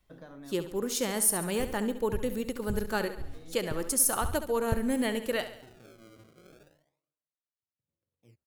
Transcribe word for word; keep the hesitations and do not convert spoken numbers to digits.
என் புருஷன் செமையா தண்ணி போட்டுட்டு வீட்டுக்கு வந்திருக்காரு. என்னை வச்சு சாத்த போறாருன்னு நினைக்கிறேன்.